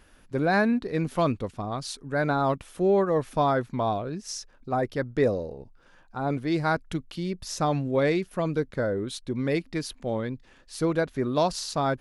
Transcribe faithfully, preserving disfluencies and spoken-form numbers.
The land in front of us ran out four or five miles like a bill, and we had to keep some way from the coast to make this point so that we lost sight